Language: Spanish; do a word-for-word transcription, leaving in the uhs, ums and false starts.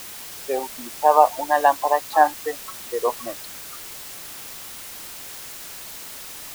se utilizaba una lámpara Chance de dos metros.